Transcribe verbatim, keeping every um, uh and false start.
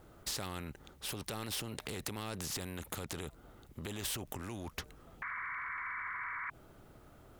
سان سلطان سُنٛد اعتماد زیننہٕ خٲطرٕ بِلِسُک لوٗٹھ